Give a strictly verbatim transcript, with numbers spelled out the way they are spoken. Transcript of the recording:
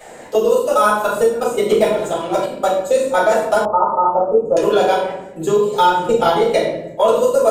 तो दोस्तों आप सबसे बस यही कहना चाहूंगा कि पच्चीस अगस्त तक आप आपत्ति जरूर लगाएं, जो कि आज की तारीख है। और दोस्तों